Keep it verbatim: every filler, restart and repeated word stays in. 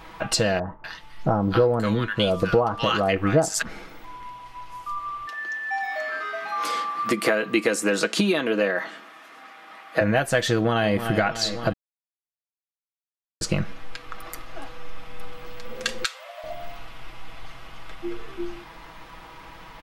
to um, go underneath uh, the block that rises up. Because, because there's a key under there. And that's actually the one I forgot about this game.